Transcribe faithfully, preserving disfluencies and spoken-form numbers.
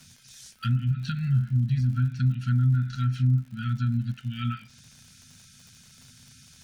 An Orten, wo diese Welten aufeinandertreffen, werden Rituale